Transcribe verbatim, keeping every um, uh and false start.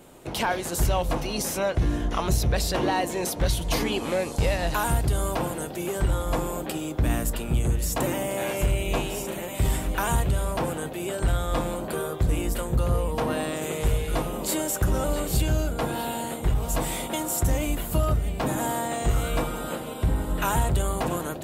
Carries herself decent. I'ma specialize in special treatment, yeah. I don't wanna be alone, keep asking you to stay. I don't wanna be alone, girl, please don't go away. Just close your eyes and stay for a night. I don't wanna